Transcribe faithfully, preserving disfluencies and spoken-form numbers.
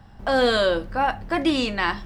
เออก็ก็ดีนะ